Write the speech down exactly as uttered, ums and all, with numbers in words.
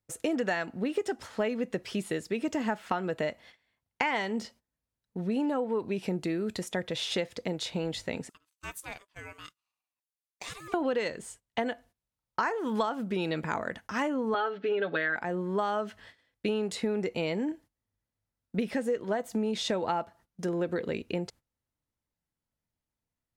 into them, we get to play with the pieces. We get to have fun with it. And we know what we can do to start to shift and change things. That's not empowerment. I don't know what is. And I love being empowered. I love being aware. I love being tuned in because it lets me show up deliberately. In-